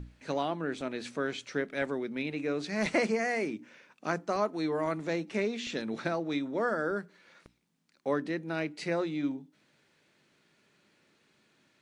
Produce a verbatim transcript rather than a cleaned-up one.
kilometers on his first trip ever with me, and he goes, hey, hey, I thought we were on vacation. Well, we were. Or didn't I tell you